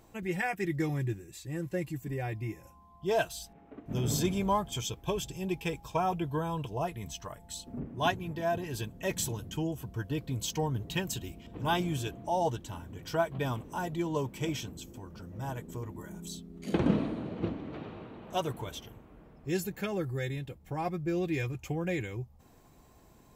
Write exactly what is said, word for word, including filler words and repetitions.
I'd be happy to go into this, and thank you for the idea. Yes, those Ziggy marks are supposed to indicate cloud-to-ground lightning strikes. Lightning data is an excellent tool for predicting storm intensity, and I use it all the time to track down ideal locations for dramatic photographs. Other question. Is the color gradient a probability of a tornado?